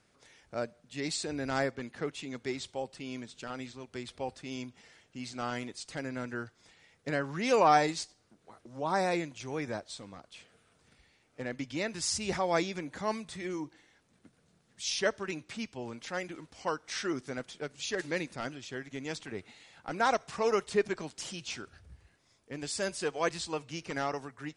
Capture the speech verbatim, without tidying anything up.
Uh, Jason and I have been coaching a baseball team. It's Johnny's little baseball team. He's nine. It's ten and under. And I realized why I enjoy that so much. And I began to see how I even come to shepherding people and trying to impart truth. And I've, I've shared many times. I shared it again yesterday. I'm not a prototypical teacher in the sense of, oh, I just love geeking out over Greek